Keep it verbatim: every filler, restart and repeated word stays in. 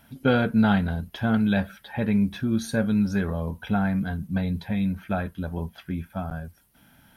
Bird Niner, turn left heading two seven zero, climb and maintain flight level three five.